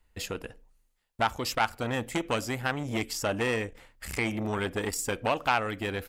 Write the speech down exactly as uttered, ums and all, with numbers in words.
شده و خوشبختانه توی بازی همین یک ساله خیلی مورد استقبال قرار گرفت